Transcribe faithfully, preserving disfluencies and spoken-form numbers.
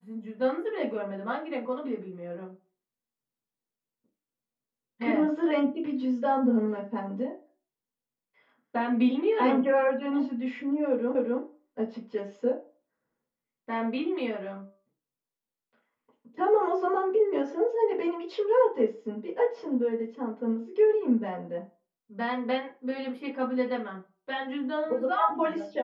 Sizin cüzdanınızı bile görmedim. Hangi renk onu bile bilmiyorum. Kırmızı evet. renkli bir cüzdandı hanımefendi. Ben bilmiyorum. Ben gördüğünüzü düşünüyorum açıkçası. Ben bilmiyorum. Tamam, o zaman bilmiyorsanız hani benim içim rahat etsin. Bir açın böyle çantanızı göreyim ben de. Ben ben böyle bir şey kabul edemem. Ben O cüzdanınızı zaman almadım. polis